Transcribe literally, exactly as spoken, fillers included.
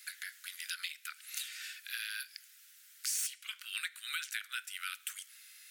quindi da Meta, eh, si propone come alternativa a Twitter.